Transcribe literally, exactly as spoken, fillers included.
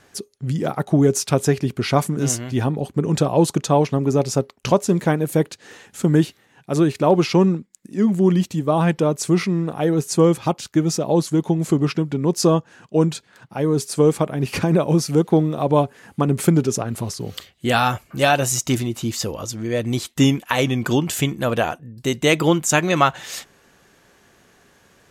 wie ihr Akku jetzt tatsächlich beschaffen ist. Mhm. Die haben auch mitunter ausgetauscht und haben gesagt, es hat trotzdem keinen Effekt für mich. Also ich glaube schon, irgendwo liegt die Wahrheit dazwischen. i O S zwölf hat gewisse Auswirkungen für bestimmte Nutzer und i O S zwölf hat eigentlich keine Auswirkungen, aber man empfindet es einfach so. Ja, ja, das ist definitiv so. Also wir werden nicht den einen Grund finden, aber der, der, der Grund, sagen wir mal,